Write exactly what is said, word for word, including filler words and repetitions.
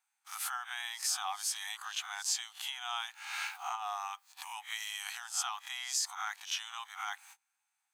the Fairbanks, obviously Anchorage, Matsu, Kenai. Uh, we'll be here in Southeast, go back to Juneau, be back